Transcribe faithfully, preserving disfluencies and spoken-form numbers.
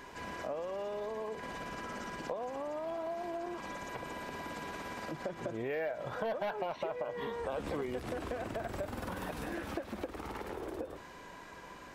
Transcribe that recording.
Oh. Oh. Yeah. That's weird.